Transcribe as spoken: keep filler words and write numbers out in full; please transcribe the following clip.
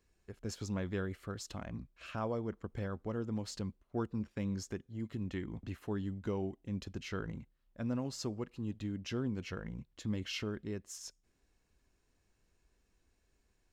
if this was my very first time, how I would prepare, what are the most important things that you can do before you go into the journey. And then also, what can you do during the journey to make sure it's